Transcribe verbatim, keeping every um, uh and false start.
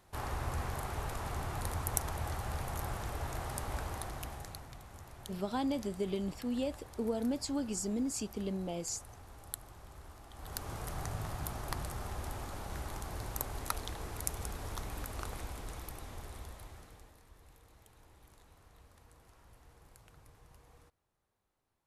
Bɣan ad dlen tuyat war ma ttwagezmen si tlemmast.